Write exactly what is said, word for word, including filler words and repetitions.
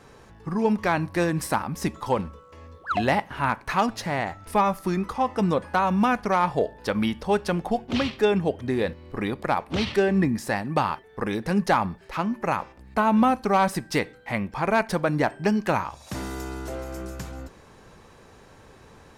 รวมกันเกินสามสิบคนและหากเท้าแชร์ฝ่าฝืนข้อกำหนดตามมาตราหกจะมีโทษจำคุกไม่เกินหกเดือนหรือปรับไม่เกิน หนึ่งแสน บาทหรือทั้งจำทั้งปรับตามมาตราสิบเจ็ดแห่งพระราชบัญญัติดังกล่าว